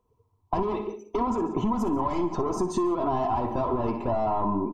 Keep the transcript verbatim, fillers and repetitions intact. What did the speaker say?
I mean, it was he was annoying to listen to, and I, I felt like um,